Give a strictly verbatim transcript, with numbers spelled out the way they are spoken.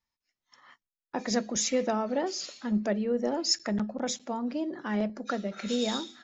Execució d'obres en períodes que no corresponguin a època de cria